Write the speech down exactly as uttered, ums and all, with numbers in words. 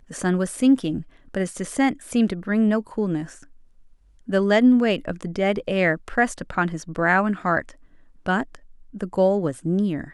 The sun was sinking, but its descent seemed to bring no coolness. The leaden weight of the dead air pressed upon his brow and heart, but the goal was near.